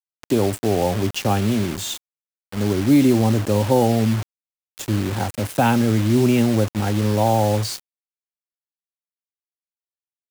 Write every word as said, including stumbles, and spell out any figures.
still for with Chinese. And we really want to go home to have a family reunion with my in-laws.